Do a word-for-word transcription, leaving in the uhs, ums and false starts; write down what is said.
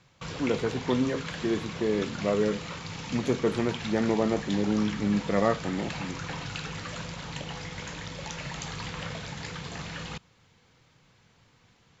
las hace con niños, pues quiere decir que va a haber muchas personas que ya no van a tener un, un trabajo, ¿no?